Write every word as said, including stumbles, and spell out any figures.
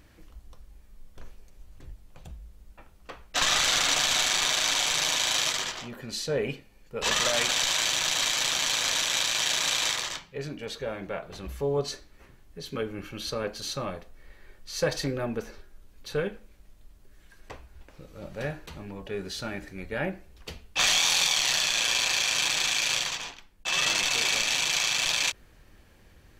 you can see that the blade isn't just going backwards and forwards, it's moving from side to side. Setting number two, put that there, and we'll do the same thing again.